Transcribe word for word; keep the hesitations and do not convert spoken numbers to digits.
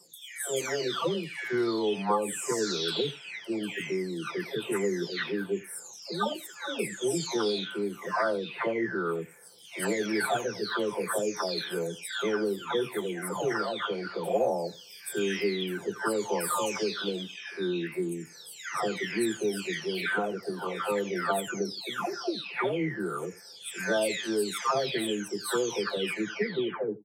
And when it comes to Montana, this seems to be particularly egregious. What kind of influences our pleasure when you have a historical site like this? There was virtually no reference at all to the historical accomplishments, to the contributions of James Madison to our founding documents. This is pleasure that is causing these historical sites, which should be